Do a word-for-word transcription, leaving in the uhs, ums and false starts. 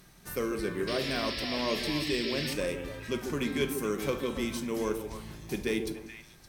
Thursday, but right now, tomorrow, Tuesday, and Wednesday look pretty good for Cocoa Beach North to Daytona.